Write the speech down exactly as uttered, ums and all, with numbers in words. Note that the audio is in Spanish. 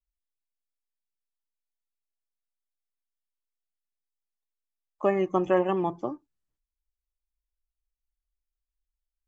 Con el control remoto.